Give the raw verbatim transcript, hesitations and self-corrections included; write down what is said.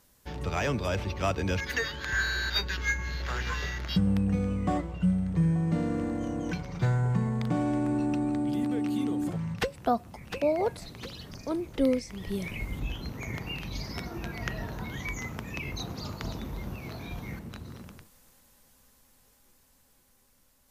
dreiunddreißig Grad in der St Liebe Kinofreunde. Stockbrot und Dosenbier.